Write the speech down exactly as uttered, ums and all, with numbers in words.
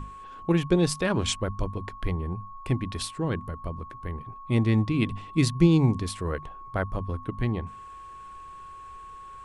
What has been established by public opinion can be destroyed by public opinion, and indeed is being destroyed by public opinion.